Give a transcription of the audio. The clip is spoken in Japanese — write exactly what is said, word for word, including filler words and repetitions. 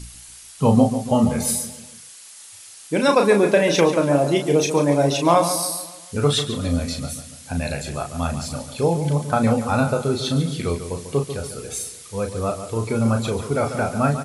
どうも、ポンです。世の中全部種にしよう種ラジ、よろしくお願いします。よろしくお願いします。種ラジは毎日の興味の種をあなたと一緒に拾うポッドキャストです。お相手は東京の街をふらふら毎